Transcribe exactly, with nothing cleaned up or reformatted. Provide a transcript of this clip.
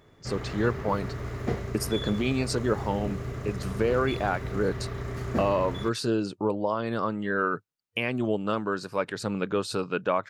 So to your point, it's the convenience of your home. It's very accurate uh, versus relying on your annual numbers. If like you're someone that goes to the doctor